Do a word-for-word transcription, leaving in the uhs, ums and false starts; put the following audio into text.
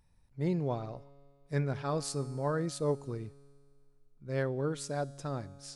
Meanwhile, in the house of Maurice Oakley, there were sad times.